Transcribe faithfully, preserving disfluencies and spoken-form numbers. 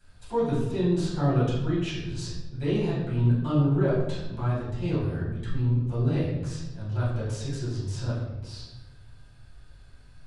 For the thin scarlet breeches, they had been unripped by the tailor between the legs and left at sixes and sevens.